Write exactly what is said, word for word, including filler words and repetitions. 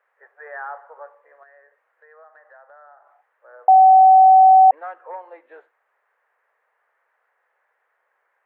इसलिए आपको भक्तिमय सेवा में ज़्यादा not only just